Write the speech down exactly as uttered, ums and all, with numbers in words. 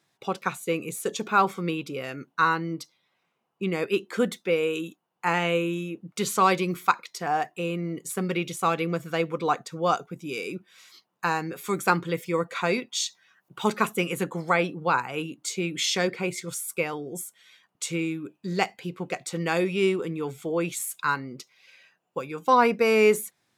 podcasting is such a powerful medium, and, you know, it could be a deciding factor in somebody deciding whether they would like to work with you. Um, for example, if you're a coach, podcasting is a great way to showcase your skills, to let people get to know you and your voice and what your vibe is.